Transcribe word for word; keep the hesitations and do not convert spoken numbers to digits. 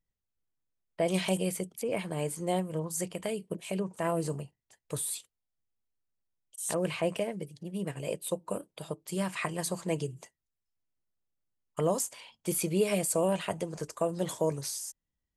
تاني حاجة يا ستي، احنا عايزين نعمل رز كده يكون حلو بتاع عزومات. بصي، اول حاجة بتجيبي معلقة سكر تحطيها في حلة سخنة جدا. خلاص. تسيبيها يا سارة لحد ما تتكرمل خالص.